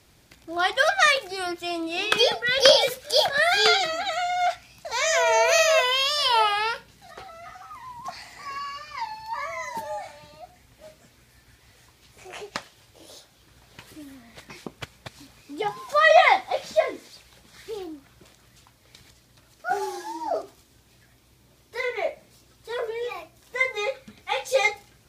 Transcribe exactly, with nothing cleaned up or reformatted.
Why don't I do Cindy? You break his... Yeah, fire! Action!